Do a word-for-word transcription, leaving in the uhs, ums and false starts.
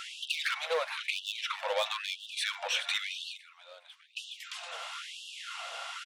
Camino a la comprobando la evolución positiva.